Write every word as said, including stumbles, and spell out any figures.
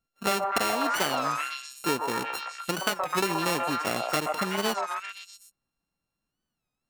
Mae dau gas debyg yn rhagflaeno iddo fel cynnwys